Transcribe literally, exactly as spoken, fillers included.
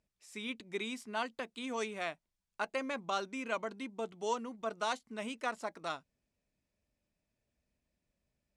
Seat grease ਨਾਲ ਢੱਕੀ ਹੋਈ ਹੈ ਅਤੇ ਮੈਂ ਬਲਦੀ ਰਬੜ ਦੀ ਬਦਬੋ ਨੂੰ ਬਰਦਾਸ਼ਤ ਨਹੀਂ ਕਰ ਸਕਦਾ।